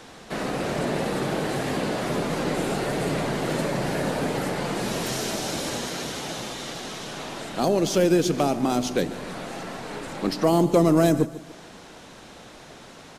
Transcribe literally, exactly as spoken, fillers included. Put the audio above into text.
I want to say this about my state. When Strom Thurmond ran for